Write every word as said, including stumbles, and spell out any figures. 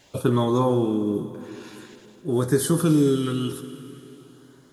في الموضوع و... وتشوف ال...